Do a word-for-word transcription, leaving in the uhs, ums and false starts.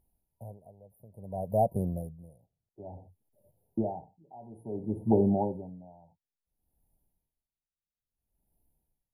And I love thinking about that being made new. Yeah. Yeah. Obviously, just way more than... Uh,